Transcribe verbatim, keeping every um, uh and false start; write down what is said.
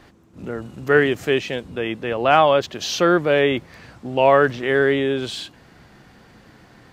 They're very efficient. They, they allow us to survey large areas